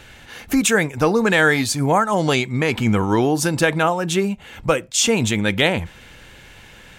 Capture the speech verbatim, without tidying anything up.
featuring the luminaries who aren't only making the rules in technology, but changing the game.